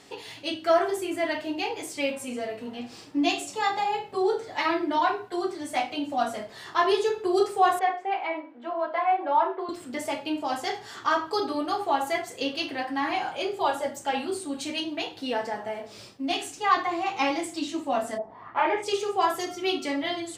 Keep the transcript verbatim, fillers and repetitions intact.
एक curve scissor रखेंगे, straight scissor रखेंगे। नेक्स्ट क्या आता है, tooth and non tooth dissecting forceps. अब ये जो टूथ फॉरसेप्स है एंड जो होता है नॉन टूथ डिसेक्टिंग फॉरसेप्स, आपको दोनों फॉरसेप्स एक एक रखना है और इन फॉरसेप्स का यूज सूचरिंग में किया जाता है। नेक्स्ट क्या आता है, Alice tissue forceps. Alice tissue forceps भी एक जनरल